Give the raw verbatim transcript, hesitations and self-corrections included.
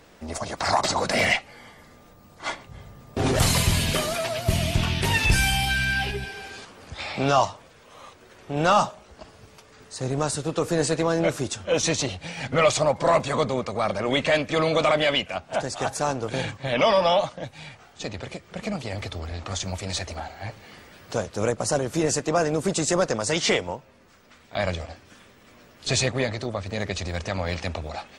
Ne voglio proprio godere. No. No. Sei rimasto tutto il fine settimana in ufficio? Eh, sì, sì, me lo sono proprio goduto, guarda, il weekend più lungo della mia vita. Stai scherzando, vero? Eh, no, no, no. Senti, perché, perché non vieni anche tu il prossimo fine settimana, eh? Cioè, dovrei passare il fine settimana in ufficio insieme a te, ma sei scemo? Hai ragione. Se sei qui anche tu va a finire che ci divertiamo e il tempo vola.